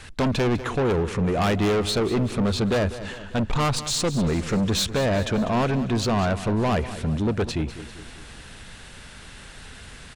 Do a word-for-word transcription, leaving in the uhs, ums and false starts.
Dante recoiled from the idea of so infamous a death, and passed suddenly from despair to an ardent desire for life and liberty.